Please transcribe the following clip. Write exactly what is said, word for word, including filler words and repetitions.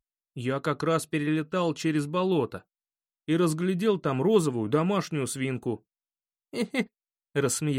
Я как раз перелетал через болото и разглядел там розовую домашнюю свинку. «Хе-хе», — рассмеялся